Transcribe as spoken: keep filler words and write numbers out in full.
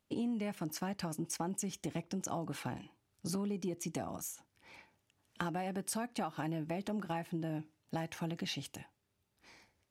Ihnen der von zweitausendzwanzig direkt ins Auge fallen. So lediert sieht er aus. Aber er bezeugt ja auch eine weltumgreifende, leidvolle Geschichte.